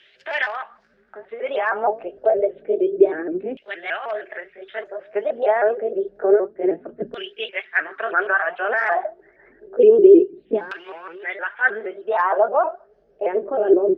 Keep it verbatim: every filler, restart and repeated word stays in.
Però consideriamo che quelle schede bianche, quelle oltre seicento schede bianche, dicono che le forze politiche stanno provando a ragionare. Quindi siamo nella fase del dialogo e ancora non